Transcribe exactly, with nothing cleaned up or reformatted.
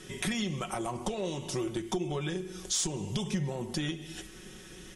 crimes à l'encontre des Congolais sont documentés